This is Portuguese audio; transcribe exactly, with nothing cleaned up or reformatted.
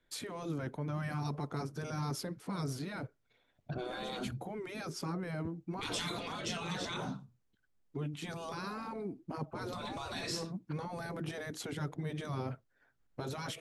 Delicioso, velho. Quando eu ia lá pra casa dele, ela sempre fazia e a gente Ah, comia, sabe? É, mas já mano, comeu de lá já? o de lá, rapaz, eu Antônio não Libanês? lembro. Não lembro direito se eu já comi de lá. Mas eu acho